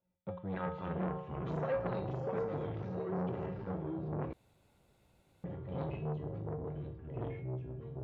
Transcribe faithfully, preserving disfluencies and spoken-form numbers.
Agree on recycling choices.